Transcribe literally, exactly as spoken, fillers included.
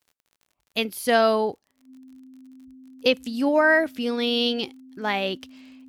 And so if you're feeling like